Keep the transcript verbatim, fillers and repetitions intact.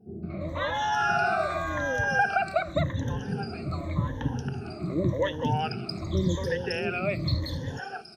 โอ้ยก่อนต้นเจเลย